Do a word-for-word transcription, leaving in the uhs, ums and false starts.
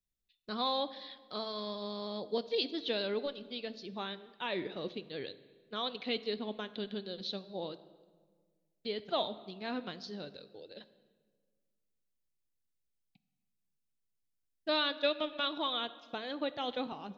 然后，呃，我自己是觉得，如果你是一个喜欢爱与和平的人，然后你可以接受慢吞吞的生活节奏，你应该会蛮适合德国的。对啊，就慢慢晃啊，反正会到就好啊。